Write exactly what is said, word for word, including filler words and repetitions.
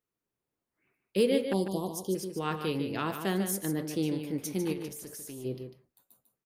Aided by Galsky's blocking, the offense and the team continued to succeed.